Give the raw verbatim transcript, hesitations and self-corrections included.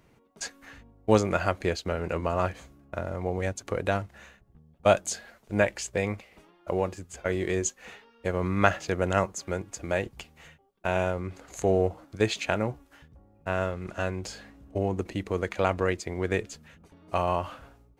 wasn't the happiest moment of my life uh, when we had to put it down. But the next thing I wanted to tell you is we have a massive announcement to make um, for this channel, um, and all the people that are collaborating with it are